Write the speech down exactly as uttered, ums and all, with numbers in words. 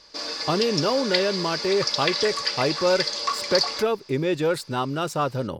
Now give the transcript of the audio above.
અને નૌનયન માટે high tech hyper, સ્પેક્ટ્રવ imagers નામના સાધનો.